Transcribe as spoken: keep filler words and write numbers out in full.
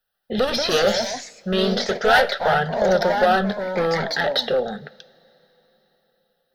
Lucius means the bright one or the one born at dawn.